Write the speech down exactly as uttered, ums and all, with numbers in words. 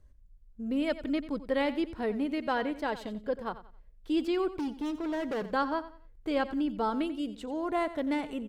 में अपने पुत्तरै गी फड़ने दे बारे च आशंकत हा की जे ओह् टीकें कोला डरदा हा ते अपनी बाह्में गी जोरै कन्नै हिल्लदा हा।